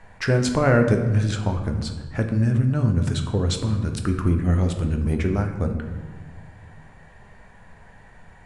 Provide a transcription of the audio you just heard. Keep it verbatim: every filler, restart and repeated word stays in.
transpired that Missus Hawkins had never known of this correspondence between her husband and Major Lackland.